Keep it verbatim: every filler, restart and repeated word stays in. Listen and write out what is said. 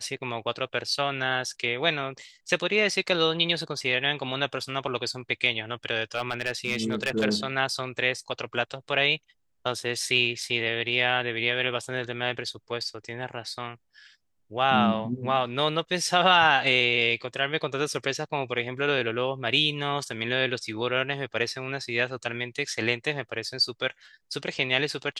así como cuatro personas, que bueno, se podría decir que los dos niños se consideran como una persona por lo que son pequeños, ¿no? Pero de todas maneras siguen siendo Sí, tres claro. personas, son tres, cuatro platos por ahí. Entonces sí, sí, debería, debería haber bastante el tema de presupuesto, tienes razón. Wow, Ujú. wow, no, no pensaba eh, encontrarme con tantas sorpresas como por ejemplo lo de los lobos marinos, también lo de los tiburones, me parecen unas ideas totalmente excelentes, me parecen súper, súper geniales, súper